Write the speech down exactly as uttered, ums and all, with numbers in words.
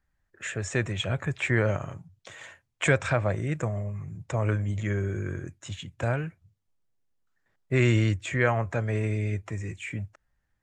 Je sais déjà que tu as, tu as travaillé dans, dans le milieu digital et tu as entamé tes études